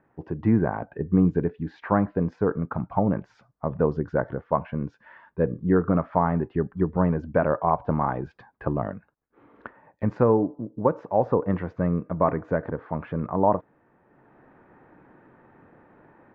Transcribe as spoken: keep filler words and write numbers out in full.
to do that. It means that if you strengthen certain components of those executive functions, then you're going to find that your, your brain is better optimized to learn. And so what's also interesting about executive function, a lot of